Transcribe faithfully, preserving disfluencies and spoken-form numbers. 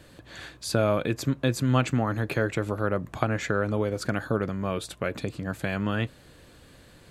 So it's it's much more in her character for her to punish her in the way that's going to hurt her the most by taking her family.